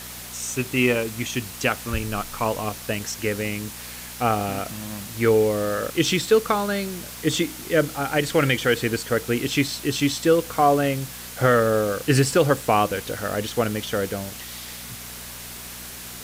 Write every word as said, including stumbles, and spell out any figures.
Cynthia, you should definitely not call off Thanksgiving. Uh, mm-hmm. Your is she still calling? Is she? Um, I just want to make sure I say this correctly. Is she? Is she still calling her? Is it still her father to her? I just want to make sure I don't.